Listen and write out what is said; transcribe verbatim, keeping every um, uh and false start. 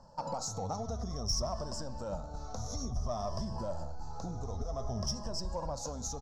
A Pastoral da Criança apresenta Viva a Vida, um programa com dicas e informações sobre